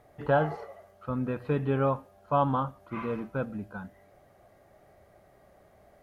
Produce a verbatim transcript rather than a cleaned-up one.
Senators from the federal farmer to the Republican.